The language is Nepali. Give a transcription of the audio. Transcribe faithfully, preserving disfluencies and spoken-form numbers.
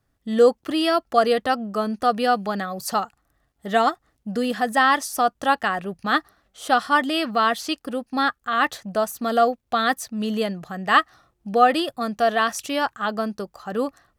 लोकप्रिय पर्यटक गन्तव्य बनाउँछ र दुई हजार सत्रका रूपमा सहरले वार्षिक रूपमा आठ दशमलव पाँच मिलियनभन्दा बढी अन्तर्राष्ट्रिय आगन्तुकहरू